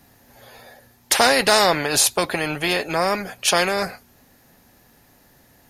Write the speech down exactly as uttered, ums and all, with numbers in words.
Tai Dam is spoken in Vietnam, China,